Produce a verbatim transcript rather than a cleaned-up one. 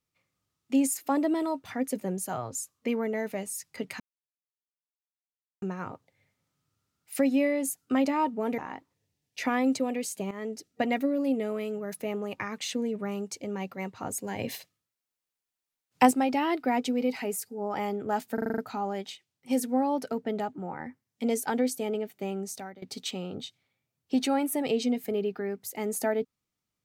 These fundamental parts of themselves they were nervous could come out. For years, my dad wondered that, trying to understand, but never really knowing where family actually ranked in my grandpa's life. As my dad graduated high school and left for college, his world opened up more, and his understanding of things started to change. He joined some Asian affinity groups and started